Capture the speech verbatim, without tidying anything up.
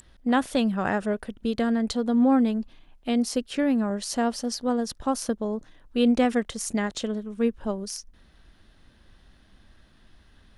Nothing, however, could be done until the morning, and securing ourselves as well as possible, we endeavored to snatch a little repose.